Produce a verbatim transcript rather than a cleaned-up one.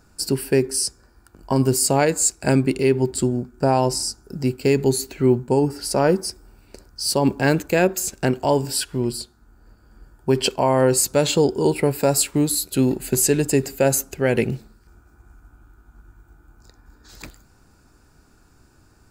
to fix on the sides and be able to pass the cables through both sides, some end caps and Alvis screws, which are special ultra fast screws to facilitate fast threading.